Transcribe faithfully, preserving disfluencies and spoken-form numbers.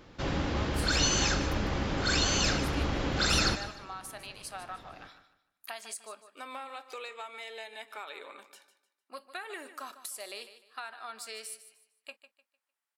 Velkamaassa niin isoja rahoja. Tai siis kun... No mulla tuli vaan mieleen ne kaljunat. Mut pölykapselihan on siis...